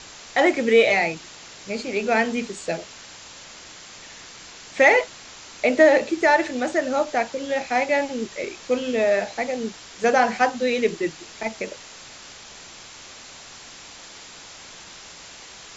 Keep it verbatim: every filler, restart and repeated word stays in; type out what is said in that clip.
انا كبرياء عادي. ماشي، الايجو عندي في السما. فانت اكيد تعرف المثل اللي هو بتاع كل حاجه، كل حاجه زاد عن حده يقلب ضده، حاجه كده.